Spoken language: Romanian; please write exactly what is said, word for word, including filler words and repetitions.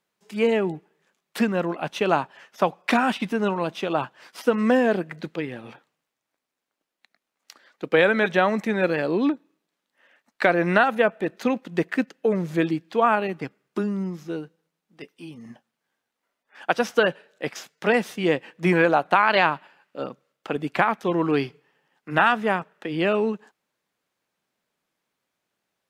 eu tânărul acela sau ca și tânărul acela să merg după el. După el mergea un tinerel care n-avea pe trup decât o învelitoare de pânză de in. Această expresie din relatarea uh, predicatorului n-avea pe el